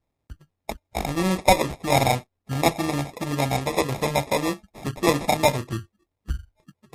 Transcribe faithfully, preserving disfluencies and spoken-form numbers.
Feminista guztiarrak emakume eskubideen aldeko defendatzaile zituen izan behar ditu.